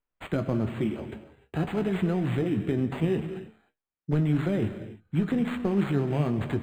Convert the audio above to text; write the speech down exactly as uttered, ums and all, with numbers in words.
Step on the field. That's why there's no vape in tin. When you vape, you can expose your lungs to